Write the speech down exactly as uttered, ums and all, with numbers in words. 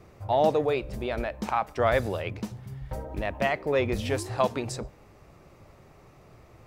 all the weight to be on that top drive leg. And that back leg is just helping support